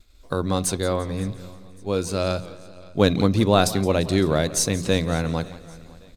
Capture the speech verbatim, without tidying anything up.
or months ago, I mean, was uh, when when people ask me what I do, right? Same thing, right? I'm like,